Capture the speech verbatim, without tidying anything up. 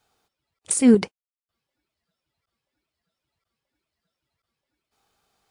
Sued.